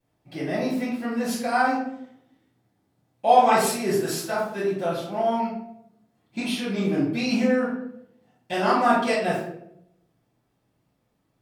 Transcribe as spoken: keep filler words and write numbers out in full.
get anything from this guy. All I see is the stuff that he does wrong. He shouldn't even be here. And I'm not getting a